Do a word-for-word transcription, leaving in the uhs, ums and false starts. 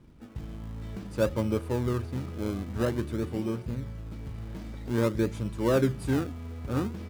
tap on the folder thing, or drag it to the folder thing. We have the option to add it to, huh?